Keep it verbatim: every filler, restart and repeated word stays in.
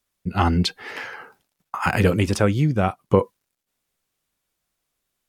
And I don't need to tell you that, but